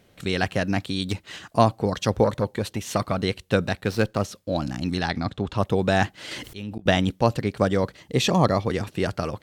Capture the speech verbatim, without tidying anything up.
vélekednek így. A korcsoportok közti szakadék többek között az online világnak tudható be. Én Gubányi Patrik vagyok, és arra, hogy a fiatalok